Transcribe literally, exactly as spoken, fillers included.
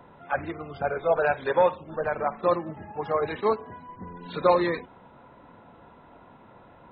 علی بن موسی رضا و در لباس او و در رفتار او مشاهده شد، صدای